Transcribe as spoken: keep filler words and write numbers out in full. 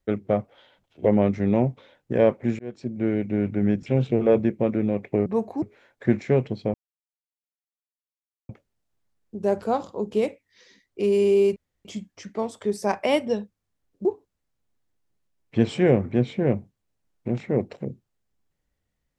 rappelle pas vraiment du nom. Il y a plusieurs types de, de, de médecins. Cela dépend de notre Beaucoup. culture, tout ça. D'accord, ok. Et tu, tu penses que ça aide? Ouh. Bien sûr, bien sûr, bien sûr. très-